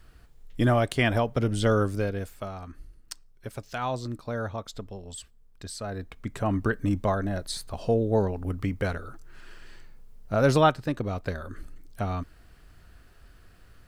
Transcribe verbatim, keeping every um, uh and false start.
You know, I can't help but observe that if um, if a thousand Claire Huxtables decided to become Brittany Barnetts, the whole world would be better. Uh, there's a lot to think about there. Uh,